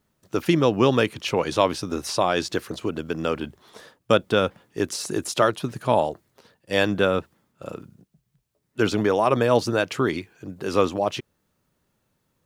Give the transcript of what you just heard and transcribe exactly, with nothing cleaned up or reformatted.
The female will make a choice. Obviously, the size difference wouldn't have been noted, but uh, it's it starts with the call, and uh, uh, there's going to be a lot of males in that tree. And as I was watching